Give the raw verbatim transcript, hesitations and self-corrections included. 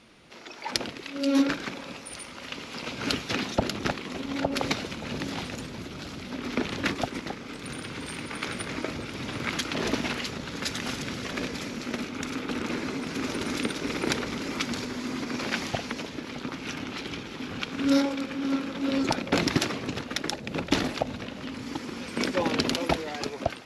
Go on, over the right.